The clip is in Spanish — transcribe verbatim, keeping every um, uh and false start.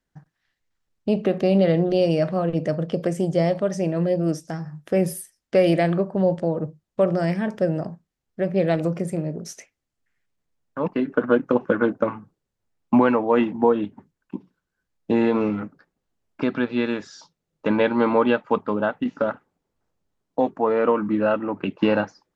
mi propio dinero en mi bebida favorita, porque pues si ya de por sí no me gusta, pues pedir algo como por, por no dejar, pues no, prefiero algo que sí me guste. Ok, perfecto, perfecto. Bueno, voy, voy. Em, ¿Qué prefieres? ¿Tener memoria fotográfica o poder olvidar lo que quieras?